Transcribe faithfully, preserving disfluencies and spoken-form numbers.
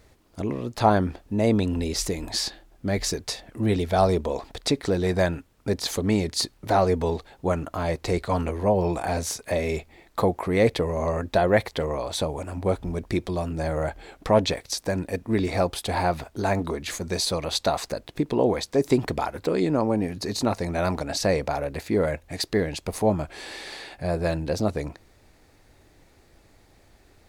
A lot of the time naming these things makes it really valuable, particularly then it's for me it's valuable when I take on the role as a co-creator or director or so, when I'm working with people on their uh, projects, then it really helps to have language for this sort of stuff that people always, they think about it. Or, you know, when it's, it's nothing that I'm going to say about it. If you're an experienced performer, uh, then there's nothing